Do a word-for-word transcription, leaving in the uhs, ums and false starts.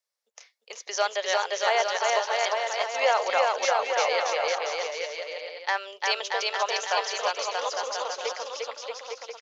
Insbesondere an Feiertagen, früher oder oder oder dementsprechend kommt es dann zu Konflikten.